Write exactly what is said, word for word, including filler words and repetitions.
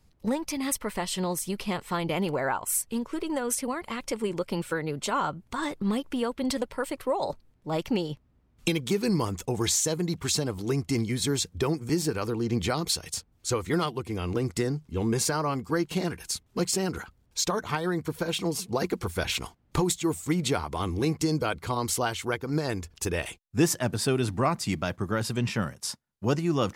LinkedIn has professionals you can't find anywhere else, including those who aren't actively looking for a new job, but might be open to the perfect role, like me. In a given month, over seventy percent of LinkedIn users don't visit other leading job sites. So if you're not looking on LinkedIn, you'll miss out on great candidates, like Sandra. Start hiring professionals like a professional. Post your free job on linkedin.com slash recommend today. This episode is brought to you by Progressive Insurance. Whether you love